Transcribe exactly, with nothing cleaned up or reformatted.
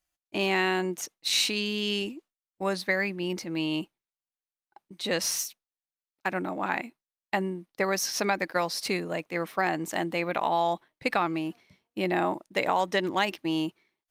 and she was very mean to me. Just I don't know why. And there was some other girls too, like, they were friends, and they would all pick on me, you know? They all didn't like me,